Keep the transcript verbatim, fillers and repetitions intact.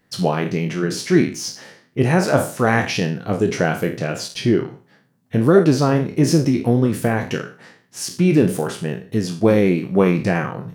That's why dangerous streets. It has a fraction of the traffic deaths too. And road design isn't the only factor. Speed enforcement is way, way down